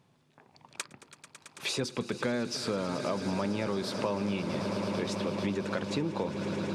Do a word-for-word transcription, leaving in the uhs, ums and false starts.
Все спотыкаются об манеру исполнения. То есть вот видят картинку,